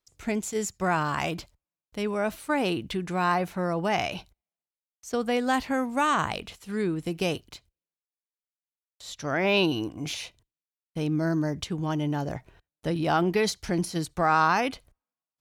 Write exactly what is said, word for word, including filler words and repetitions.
Prince's bride. They were afraid to drive her away, so they let her ride through the gate. "Strange," they murmured to one another. "The youngest Prince's bride?